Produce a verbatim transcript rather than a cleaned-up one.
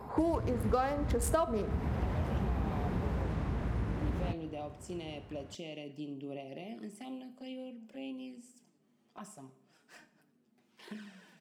Who is going to stop me? Nivelul de a obține plăcere din durere înseamnă că your brain is awesome.